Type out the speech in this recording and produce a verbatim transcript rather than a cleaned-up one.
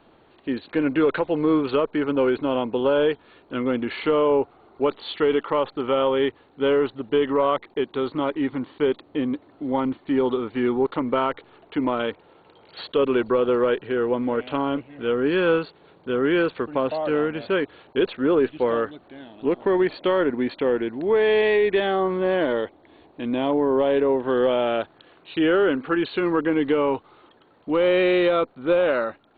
He's going to do a couple moves up even though he's not on belay, and I'm going to show what's straight across the valley. There's the big rock. It does not even fit in one field of view. We'll come back to my Studley brother right here one more time. There he is. There he is for posterity's sake. It's really far. Look where we started. We started way down there, and now we're right over uh, here, and pretty soon we're going to go way up there.